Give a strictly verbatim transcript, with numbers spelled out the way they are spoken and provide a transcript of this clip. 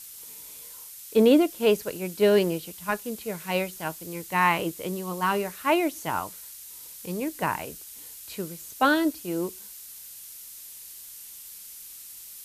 In either case, what you're doing is you're talking to your higher self and your guides, and you allow your higher self and your guides to respond to you